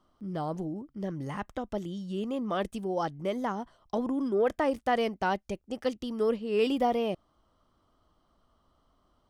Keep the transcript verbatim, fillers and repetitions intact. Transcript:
ನಾವು ನಮ್ ಲ್ಯಾಪ್ಟಾಪಲ್ಲಿ ಏನೇನ್ ಮಾಡ್ತೀವೋ ಅದ್ನೆಲ್ಲ ಅವ್ರು ನೋಡ್ತಾ ಇರ್ತಾರೆ ಅಂತ ಟೆಕ್ನಿಕಲ್ ಟೀಮ್ನೋರು ಹೇಳಿದಾರೆ.